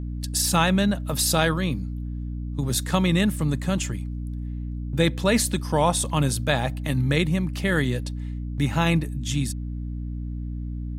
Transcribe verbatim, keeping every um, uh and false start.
Simon of Cyrene, who was coming in from the country. They placed the cross on his back and made him carry it behind Jesus.